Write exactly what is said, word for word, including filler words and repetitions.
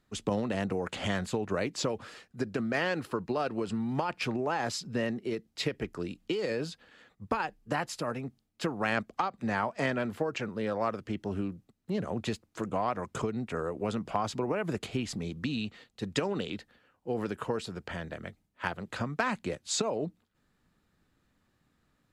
postponed and or canceled, right? So the demand for blood was much less than it typically is, but that's starting to ramp up now. And unfortunately, a lot of the people who, you know, just forgot or couldn't or it wasn't possible or whatever the case may be to donate over the course of the pandemic haven't come back yet. So